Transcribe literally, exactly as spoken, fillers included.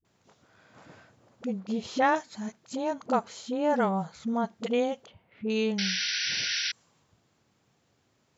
пятьдесят оттенков серого смотреть фильм